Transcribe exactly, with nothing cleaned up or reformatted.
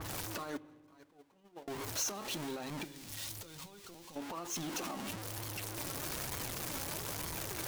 大大埔公路沙田嶺段對開嗰個巴士站。